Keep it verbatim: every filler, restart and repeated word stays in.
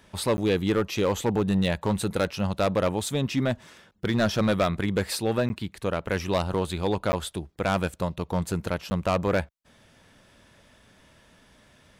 oslavuje výročie oslobodenia koncentračného tábora vo Osvienčime. Prinášame vám príbeh Slovenky, ktorá prežila hrôzy holokaustu práve v tomto koncentračnom tábore.